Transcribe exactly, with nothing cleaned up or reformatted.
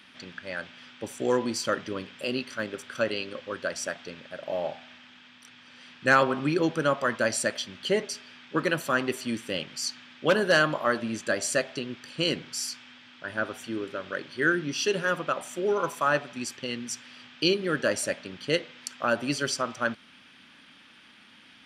pan before we start doing any kind of cutting or dissecting at all. Now, when we open up our dissection kit, we're going to find a few things. One of them are these dissecting pins. I have a few of them right here. You should have about four or five of these pins in your dissecting kit. Uh, these are sometimes